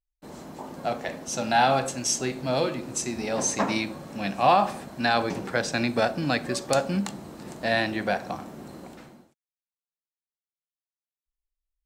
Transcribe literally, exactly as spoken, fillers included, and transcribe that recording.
Okay, so now it's in sleep mode. You can see the L C D went off. Now we can press any button, like this button, and you're back on.